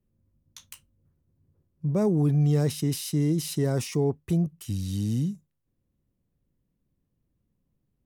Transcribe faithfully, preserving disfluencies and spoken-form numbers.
Báwo ni a ṣe ṣe ṣe aṣọ píǹkì yìí?